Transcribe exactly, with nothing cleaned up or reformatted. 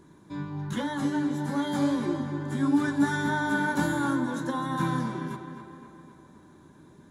Can't explain, you would not understand.